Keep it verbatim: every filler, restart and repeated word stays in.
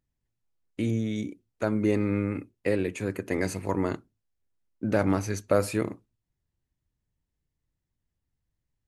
Y también el hecho de que tenga esa forma da más espacio